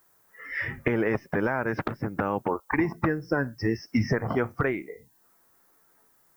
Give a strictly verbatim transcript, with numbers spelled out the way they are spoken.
El estelar es presentado por Cristian Sánchez y Sergio Freire.